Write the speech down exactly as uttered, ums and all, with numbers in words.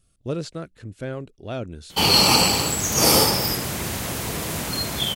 Let us not confound loudness.